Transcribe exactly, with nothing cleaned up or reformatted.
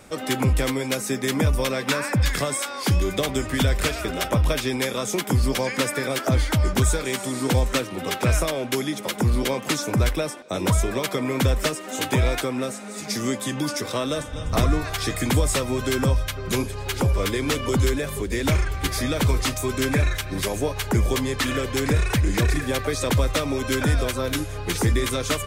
T'es bon qu'à menacer des merdes devant la glace. Crasse, je suis dedans depuis la crèche. Fais de la paperasse génération, toujours en place, terrain de hache. Le bosseur est toujours en place. Mon dans classe un en bolide, je pars toujours en prusse, fond de la classe. Un insolent comme Lion d'Atlas, son terrain comme l'as. Si tu veux qu'il bouge, tu ralasses. Allô, j'ai qu'une voix, ça vaut de l'or. Donc, j'envoie les mots de Baudelaire, faut des larmes. Je suis là quand il te faut de l'air. Où j'envoie le premier pilote de l'air. Le Yankee vient pêche sa pâte à modeler dans un lit. Mais je fais des achats.